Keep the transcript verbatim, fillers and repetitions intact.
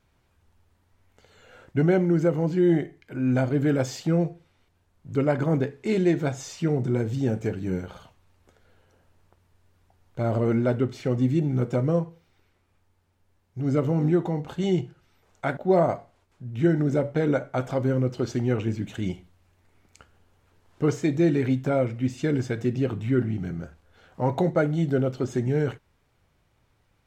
De même, nous avons eu la révélation de la grande élévation de la vie intérieure. Par l'adoption divine notamment, nous avons mieux compris à quoi Dieu nous appelle à travers notre Seigneur Jésus-Christ. Posséder l'héritage du ciel, c'est-à-dire Dieu lui-même, en compagnie de notre Seigneur,